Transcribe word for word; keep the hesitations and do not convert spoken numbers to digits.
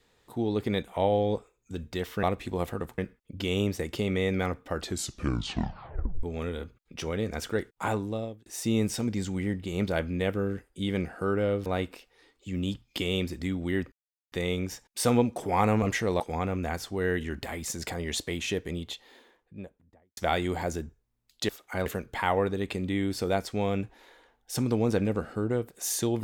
cool looking at all the different, a lot of people have heard of different games that came in, amount of participants who wanted to join in. That's great. I love seeing some of these weird games I've never even heard of, like unique games that do weird things. Some of them Quantum, I'm sure a lot of Quantum, that's where your dice is kind of your spaceship, and each dice value has a different power that it can do. So that's one. Some of the ones I've never heard of, Silver